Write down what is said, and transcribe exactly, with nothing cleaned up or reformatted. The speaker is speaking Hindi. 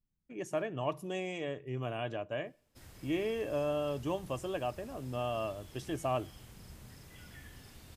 ये सारे नॉर्थ में ये मनाया जाता है। ये अ, जो हम फसल लगाते हैं ना अ, पिछले साल